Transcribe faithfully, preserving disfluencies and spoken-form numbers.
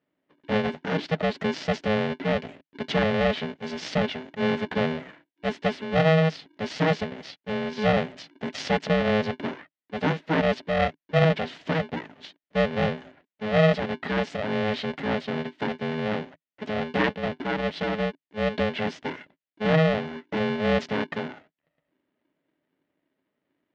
With vegetables consisting of protein, determination is essential to overcome that. It's this willingness, decisiveness, and resilience that sets Marines apart. Without fighting spirit, we don't just fight battles, we win them. Marines are the constant our nation counts on to fight the unknown. With an adaptable problem solving, we do just that. Learn more at Marines dot com.